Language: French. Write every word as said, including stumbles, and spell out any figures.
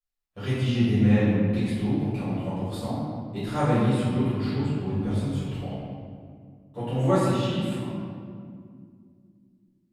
Rédiger des mails ou textos pour quarante-trois pour cent et travailler sur d'autres choses pour une personne sur trois. Quand on voit ces chiffres,